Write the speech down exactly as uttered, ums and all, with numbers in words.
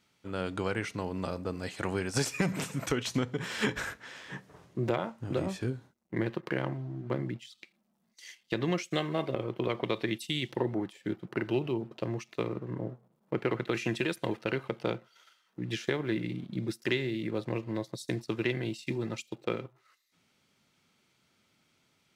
Говоришь, ну, надо нахер вырезать. Точно. Да, да. Это прям бомбически. Я думаю, что нам надо туда куда-то идти и пробовать всю эту приблуду, потому что, ну, во-первых, это очень интересно, а во-вторых, это дешевле и быстрее, и, возможно, у нас останется время и силы на что-то